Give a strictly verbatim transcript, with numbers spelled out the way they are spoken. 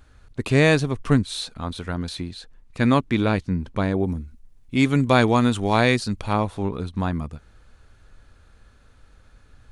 "The cares of a prince," answered Rameses, "cannot be lightened by a woman, even by one as wise and powerful as my mother."